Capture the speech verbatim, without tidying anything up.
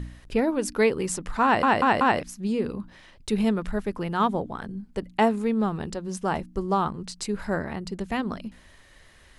Pierre was greatly surprised by his view, to him a perfectly novel one, that every moment of his life belonged to her and to the family.